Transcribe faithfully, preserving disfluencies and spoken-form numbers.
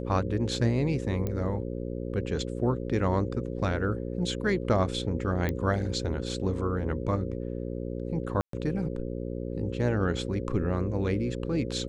Pod didn't say anything, though, but just forked it onto the platter and scraped off some dry grass and a sliver and a bug, and carved it up, and generously put it on the ladies' plates.